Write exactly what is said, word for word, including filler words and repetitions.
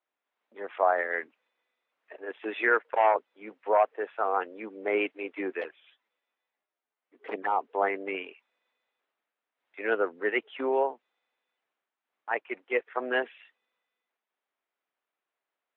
you're fired, and this is your fault. You brought this on. You made me do this. You cannot blame me. Do you know the ridicule I could get from this?